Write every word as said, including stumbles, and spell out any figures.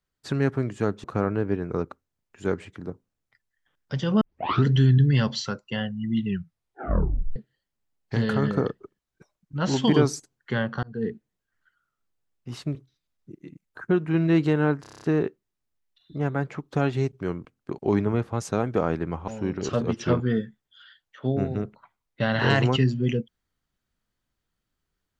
Bitirme yapın güzelce. Kararını verin alık güzel bir şekilde. Acaba kır düğünü mü yapsak yani ne bileyim. Yani Ee, kanka nasıl bu olur biraz yani kanka? e, şimdi e, kır düğünleri genelde ya ben çok tercih etmiyorum. Oynamayı falan seven bir aileme O hasuyla tabii atıyorum. tabii Hı hı. çok yani E, o zaman herkes böyle